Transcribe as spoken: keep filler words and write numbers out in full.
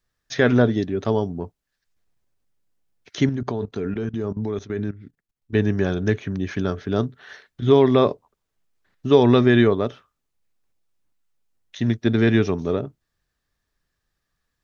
Askerler geliyor, tamam mı? Kimlik kontrolü diyorum, burası benim benim yani, ne kimliği filan filan. Zorla zorla veriyorlar. Kimlikleri veriyoruz onlara.